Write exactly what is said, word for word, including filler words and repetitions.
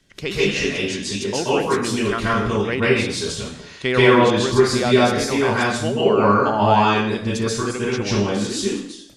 Cation Agency, over its new accountability rating system. K R L's Brooks Diaz-Castillo has more on the districts that have joined the suit.